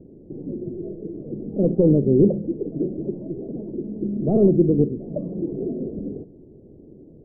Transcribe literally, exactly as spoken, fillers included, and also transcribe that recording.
rakkal na ko it dara la ci bëgg